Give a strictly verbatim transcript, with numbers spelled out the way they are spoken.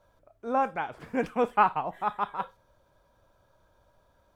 เลิศอะไดโนเสาร์